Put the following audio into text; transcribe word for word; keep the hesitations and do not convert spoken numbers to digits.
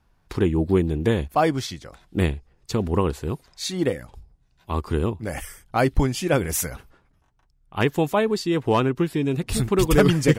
요구했는데 파이브 씨죠. 네. 제가 뭐라 그랬어요? C래요. 아, 그래요? 네. 아이폰 C라 그랬어요. 아이폰 파이브 씨의 보안을 풀 수 있는 해킹 프로그램을 비타민제